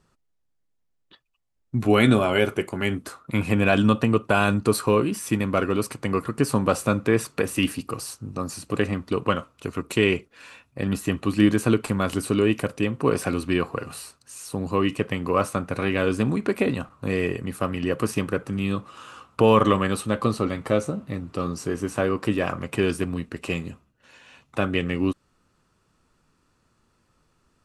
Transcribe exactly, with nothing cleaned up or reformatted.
Bueno, a ver, te comento. En general no tengo tantos hobbies, sin embargo los que tengo creo que son bastante específicos. Entonces, por ejemplo, bueno, yo creo que en mis tiempos libres a lo que más le suelo dedicar tiempo es a los videojuegos. Es un hobby que tengo bastante arraigado desde muy pequeño. Eh, mi familia pues siempre ha tenido por lo menos una consola en casa, entonces es algo que ya me quedó desde muy pequeño. También me gusta.